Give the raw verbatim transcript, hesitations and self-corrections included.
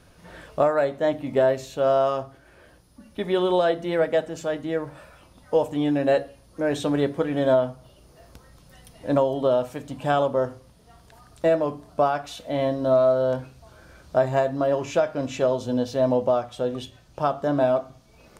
All right, thank you guys. Uh, give you a little idea. I got this idea off the internet. Maybe somebody had put it in a an old uh, fifty caliber ammo box, and uh, I had my old shotgun shells in this ammo box. So I just popped them out,